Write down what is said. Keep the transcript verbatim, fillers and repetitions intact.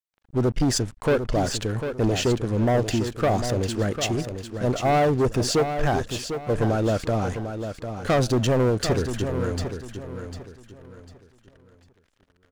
with a piece of court plaster in the shape of a Maltese cross on his right cheek, and I with a silk patch over my left eye, caused a general titter through the room.